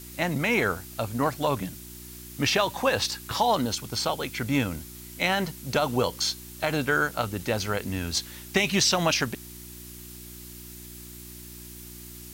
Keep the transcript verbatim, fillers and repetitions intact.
and mayor of North Logan, Michelle Quist, columnist with the Salt Lake Tribune, and Doug Wilkes, editor of the Deseret News. Thank you so much for being